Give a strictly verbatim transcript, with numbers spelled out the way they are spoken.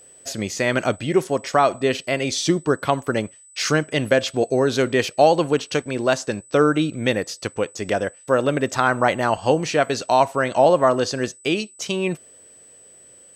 sesame salmon, a beautiful trout dish, and a super comforting shrimp and vegetable orzo dish, all of which took me less than thirty minutes to put together. For a limited time right now, Home Chef is offering all of our listeners eighteen